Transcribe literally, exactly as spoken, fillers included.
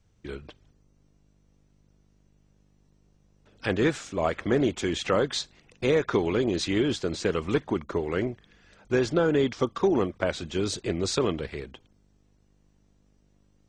And if, like many two-strokes, air cooling is used instead of liquid cooling, there's no need for coolant passages in the cylinder head.